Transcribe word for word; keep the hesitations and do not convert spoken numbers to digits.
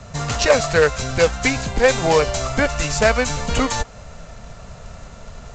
Chester defeats Penwood fifty-seven to